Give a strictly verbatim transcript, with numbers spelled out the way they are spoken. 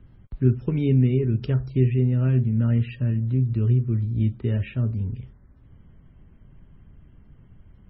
Le premier mai, le quartier général du maréchal-duc de Rivoli était à Scharding.